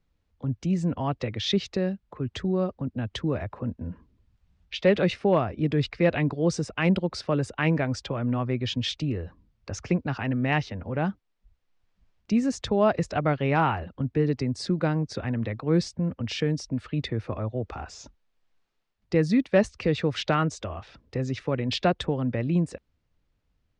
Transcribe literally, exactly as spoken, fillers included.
und diesen Ort der Geschichte, Kultur und Natur erkunden. Stellt euch vor, ihr durchquert ein großes, eindrucksvolles Eingangstor im norwegischen Stil. Das klingt nach einem Märchen, oder? Dieses Tor ist aber real und bildet den Zugang zu einem der größten und schönsten Friedhöfe Europas. Der Südwestkirchhof Stahnsdorf, der sich vor den Stadttoren Berlins